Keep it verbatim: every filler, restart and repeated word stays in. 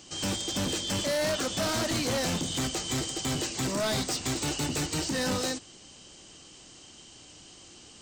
Everybody, yeah, right, chilling.